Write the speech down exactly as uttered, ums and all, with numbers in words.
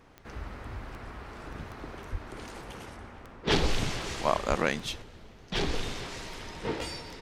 Wow, that range.